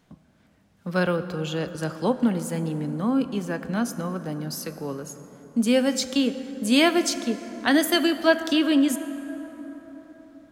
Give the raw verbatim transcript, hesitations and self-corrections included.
Ворота уже захлопнулись за ними, но из окна снова донесся голос. «Девочки, девочки, а носовые платки вы не